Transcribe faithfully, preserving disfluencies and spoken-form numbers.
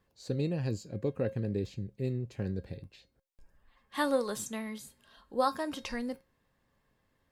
Samina has a book recommendation in Turn the Page. Hello, listeners. Welcome to Turn the